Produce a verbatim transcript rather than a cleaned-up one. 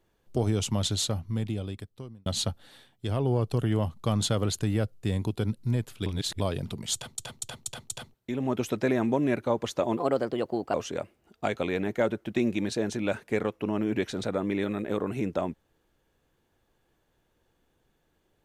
pohjoismaisessa medialiiketoiminnassa ja haluaa torjua kansainvälisten jättien, kuten Netflixin laajentumista. Ilmoitusta Telian Bonnier-kaupasta on odoteltu jo kuukausia. Aika lienee käytetty tinkimiseen, sillä kerrottu noin yhdeksänsadan miljoonan euron hinta on